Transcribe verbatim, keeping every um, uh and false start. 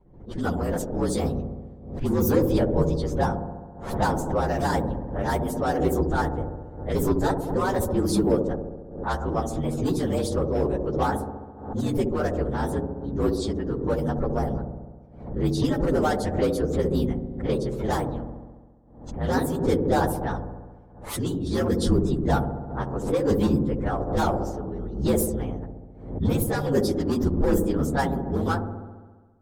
i glavno je raspoloženje. Filozofija potiče stav, stav stvara radnje, radnje stvara rezultate, rezultat stvara stil života. Ako vam se ne sviđa nešto od ovoga kod vas, idete korake unazad i doći ćete do korijena problema. Većina prodavača kreće od sredine, kreće s radnjom. Razvijte da stav. Svi žele čuti da. Ako sebe vidite kao da osobu ili yes mana, ne samo da ćete biti u pozitivnom stanju uma,